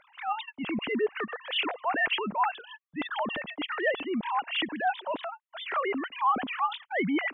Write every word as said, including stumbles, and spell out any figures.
This content is created in partnership with our sponsor, Australian Retirement Trust A B N.